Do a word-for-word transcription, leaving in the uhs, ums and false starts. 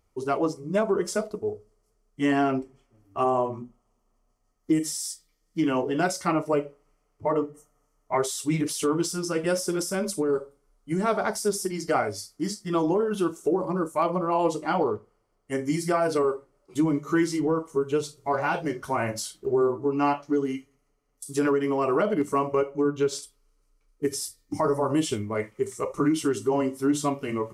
That was never acceptable. And um, it's, you know, and that's kind of like part of our suite of services, I guess, in a sense, where you have access to these guys. These, you know, lawyers are four hundred dollars, five hundred dollars an hour. And these guys are doing crazy work for just our admin clients where we're not really generating a lot of revenue from, but we're just, it's part of our mission. Like if a producer is going through something or